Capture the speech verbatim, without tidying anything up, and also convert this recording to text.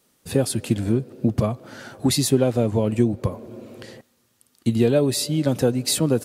faire ce qu'il veut ou pas, ou si cela va avoir lieu ou pas. Il y a là aussi l'interdiction